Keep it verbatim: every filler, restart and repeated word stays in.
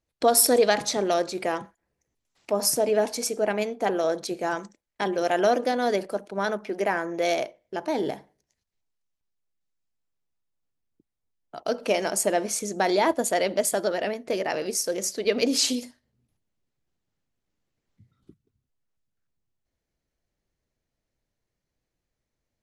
Posso arrivarci a logica. Posso arrivarci sicuramente a logica. Allora, l'organo del corpo umano più grande, la pelle. Ok, no, se l'avessi sbagliata sarebbe stato veramente grave, visto che studio medicina.